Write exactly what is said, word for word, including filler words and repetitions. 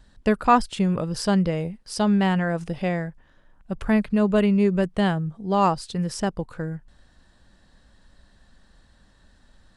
Their costume of a Sunday, some manner of the hair, a prank nobody knew but them, lost in the sepulchre.